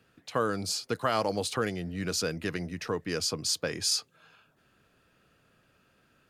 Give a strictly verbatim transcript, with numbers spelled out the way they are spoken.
turns, the crowd almost turning in unison, giving Eutropia some space.